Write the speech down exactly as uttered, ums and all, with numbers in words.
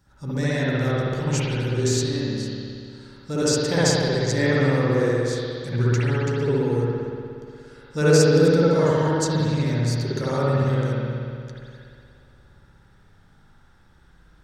a man about the punishment of his sins. Let us test and examine our ways and return to the Lord. Let us lift up our hearts and hands to God in heaven.